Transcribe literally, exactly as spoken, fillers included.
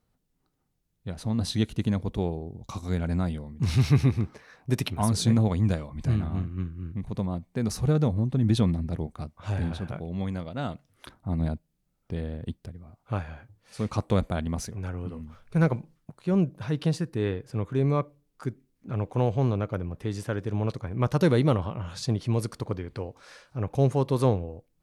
いやそんな刺激的なことを掲げられないよみたいな出てきますよね。安心な方がいいんだよみたいなこともあって、それはでも本当にビジョンなんだろうかっていうちょっと思いながら、はいはいはい、あのやっていったりは、はいはい、そういう葛藤はやっぱりありますよ。なるほど、うん、なんか読ん拝見してて、そのフレームワーク、あのこの本の中でも提示されているものとか、まあ、例えば今の話に紐づくところでいうと、あのコンフォートゾーンを